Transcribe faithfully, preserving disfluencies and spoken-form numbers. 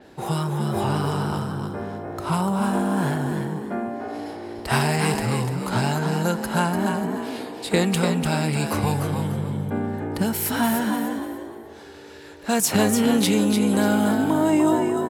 黄花花靠岸，抬头看了看千疮百孔的帆，它曾经那么勇